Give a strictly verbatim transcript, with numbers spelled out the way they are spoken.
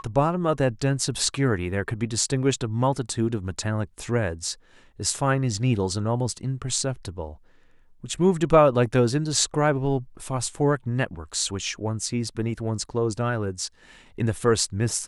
At the bottom of that dense obscurity there could be distinguished a multitude of metallic threads, as fine as needles and almost imperceptible, which moved about like those indescribable phosphoric networks which one sees beneath one's closed eyelids in the first mists